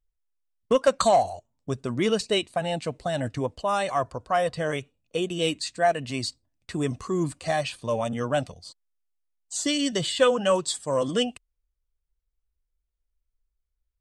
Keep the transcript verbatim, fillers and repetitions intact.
Book a call with the Real Estate Financial Planner to apply our proprietary eighty-eight strategies to improve cash flow on your rentals. See the show notes for a link